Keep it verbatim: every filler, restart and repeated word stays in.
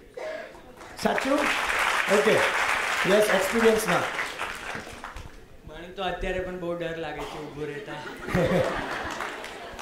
સાચું? Okay, yes, એક્સપિરિયન્સમાં મને તો અત્યારે પણ બહુ ડર લાગે છે ઊભો રહેતા.